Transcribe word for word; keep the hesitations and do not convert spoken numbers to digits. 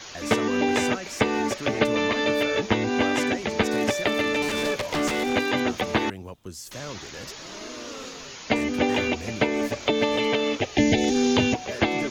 As someone besides Sydney's doing into a microphone while strangers take selfies with their mailbox after hearing what was found in it. And how many were found in it.